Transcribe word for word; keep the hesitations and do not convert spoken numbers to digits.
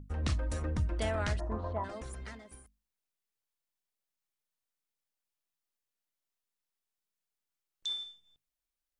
There are some shelves and a